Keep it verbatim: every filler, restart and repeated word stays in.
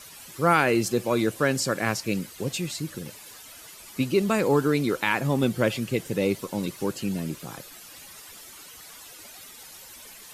surprised if all your friends start asking, what's your secret? Begin by ordering your at-home impression kit today for only fourteen ninety-five.